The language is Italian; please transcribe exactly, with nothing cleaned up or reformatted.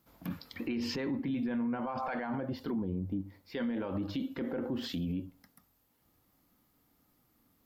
Esse utilizzano una vasta gamma di strumenti, sia melodici che percussivi.